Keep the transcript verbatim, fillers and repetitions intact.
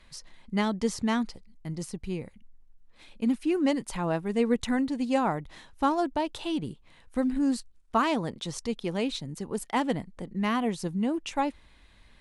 now dismounted and disappeared. In a few minutes, however, they returned to the yard, followed by Katy, from whose violent gesticulations it was evident that matters of no trifle.